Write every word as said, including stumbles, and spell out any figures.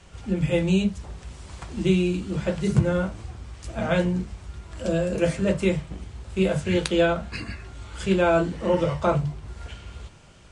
المحيميد ليحدثنا عن رحلته في أفريقيا خلال ربع قرن.